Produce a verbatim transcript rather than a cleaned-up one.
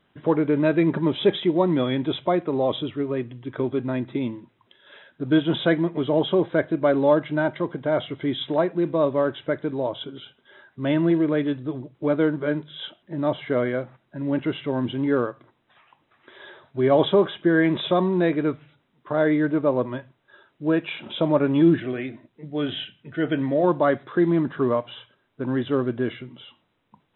reported a net income of sixty-one million dollars despite the losses related to COVID nineteen. The business segment was also affected by large natural catastrophes slightly above our expected losses, mainly related to the weather events in Australia and winter storms in Europe. We also experienced some negative prior year development, which, somewhat unusually, was driven more by premium true-ups than reserve additions.